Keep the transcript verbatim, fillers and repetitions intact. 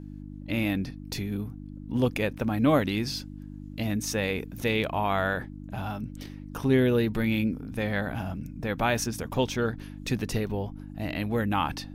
and to look at the minorities and say they are um, clearly bringing their um, their biases, their culture to the table, and, and we're not.